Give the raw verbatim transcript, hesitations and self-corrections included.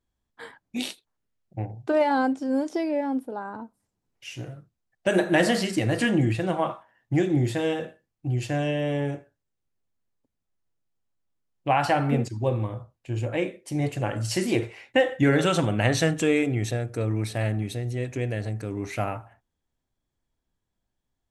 嗯，对啊，只能这个样子啦。是。但男男生其实简单，就是女生的话，女女生女生拉下面子问吗？就是说，哎，今天去哪里？其实也，但有人说什么男生追女生隔如山，女生接追男生隔如纱。